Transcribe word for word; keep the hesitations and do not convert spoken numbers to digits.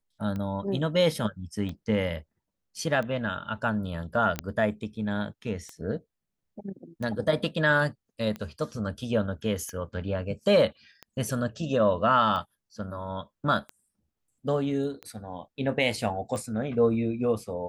あの、イうん。ノベーションについて調べなあかんねやんか、具体的なケース。な、具体的な、えっと、一つの企業のケースを取り上げて、で、その企業が、その、まあ、どういう、その、イノベーションを起こすのにどういう要素